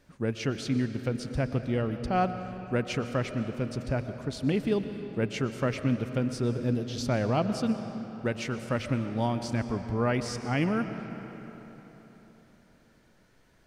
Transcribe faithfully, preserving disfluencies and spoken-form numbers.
Redshirt senior defensive tackle Diari Todd, redshirt freshman defensive tackle Chris Mayfield, redshirt freshman defensive end Josiah Robinson, redshirt freshman long snapper Bryce Eimer,